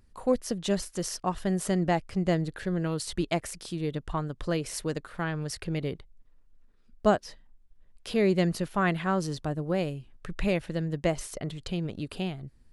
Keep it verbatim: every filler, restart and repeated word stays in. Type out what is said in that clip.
Courts of justice often send back condemned criminals to be executed upon the place where the crime was committed, but carry them to fine houses by the way. Prepare for them the best entertainment you can.